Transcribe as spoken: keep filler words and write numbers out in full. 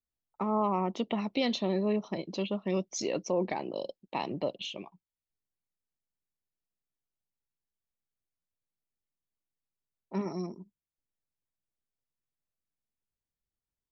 啊，就把它变成一个有很就是很有节奏感的版本是吗？嗯嗯